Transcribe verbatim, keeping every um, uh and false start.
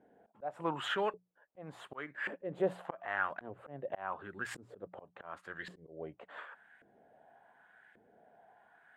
That's a little short and sweet, and just for Al, our friend Al, who listens to the podcast every single week.